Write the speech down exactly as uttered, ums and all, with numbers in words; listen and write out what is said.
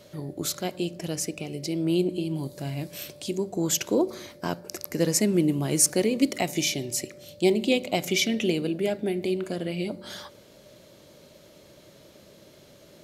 हो, उसका एक तरह से कह लीजिए मेन एम होता है कि वो कॉस्ट को आप की तरह से मिनिमाइज़ करें विथ एफिशिएंसी, यानी कि एक एफिशिएंट लेवल भी आप मेंटेन कर रहे हो